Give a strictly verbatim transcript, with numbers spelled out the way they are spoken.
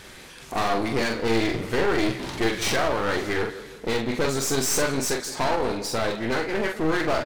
Uh, we have a very good shower right here, and because this is seven six tall inside, you're not going to have to worry about